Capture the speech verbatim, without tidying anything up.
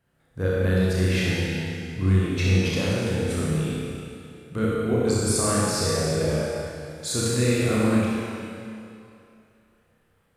That meditation really changed everything for me. But what does the science say out there? So today I wanted